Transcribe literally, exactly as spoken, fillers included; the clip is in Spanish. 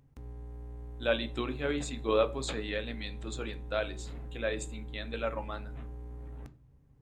La liturgia visigoda poseía elementos orientales, que la distinguían de la romana.